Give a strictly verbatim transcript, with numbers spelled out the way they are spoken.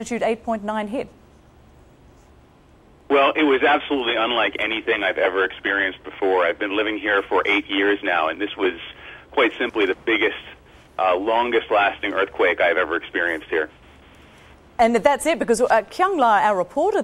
eight point nine hit? Well, it was absolutely unlike anything I've ever experienced before. I've been living here for eight years now, and this was quite simply the biggest, uh, longest-lasting earthquake I've ever experienced here. And that's it, because uh, Kyung La, our reporter,